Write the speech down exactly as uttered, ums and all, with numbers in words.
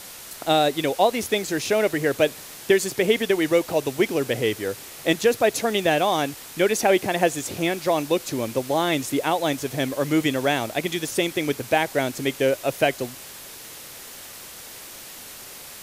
uh, you know, all these things are shown over here, but there's this behavior that we wrote called the wiggler behavior. And just by turning that on, notice how he kind of has this hand-drawn look to him. The lines, the outlines of him are moving around. I can do the same thing with the background to make the effect a